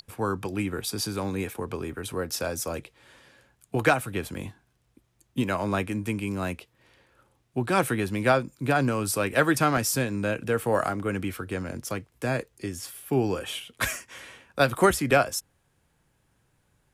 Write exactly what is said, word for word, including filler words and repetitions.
if we're believers, this is only if we're believers, where it says like, well, God forgives me, you know, and like, and thinking like, well, God forgives me. God, God knows like every time I sin that therefore I'm going to be forgiven. It's like, that is foolish. Of course he does.